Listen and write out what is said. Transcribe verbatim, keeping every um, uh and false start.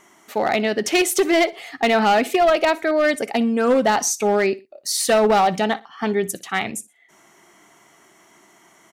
For I know the taste of it. I know how I feel like afterwards. Like, I know that story so well. I've done it hundreds of times.